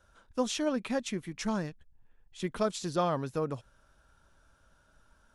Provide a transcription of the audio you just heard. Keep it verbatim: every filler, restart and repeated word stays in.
They'll surely catch you if you try it. She clutched his arm as though to